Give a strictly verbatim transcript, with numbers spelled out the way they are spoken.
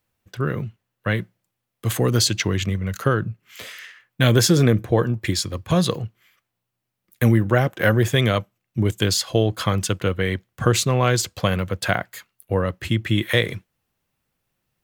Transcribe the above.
through, right? Before the situation even occurred. Now, this is an important piece of the puzzle. And we wrapped everything up with this whole concept of a personalized plan of attack, or a P P A.